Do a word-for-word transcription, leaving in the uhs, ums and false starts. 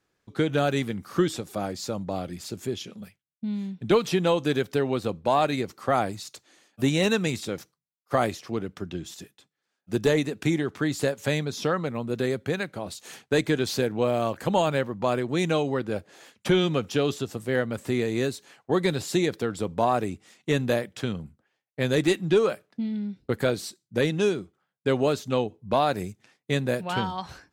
could not even crucify somebody sufficiently. Mm. And don't you know that if there was a body of Christ, the enemies of Christ would have produced it? The day that Peter preached that famous sermon on the day of Pentecost, they could have said, well, come on, everybody. We know where the tomb of Joseph of Arimathea is. We're going to see if there's a body in that tomb. And they didn't do it mm. because they knew there was no body in that wow. tomb.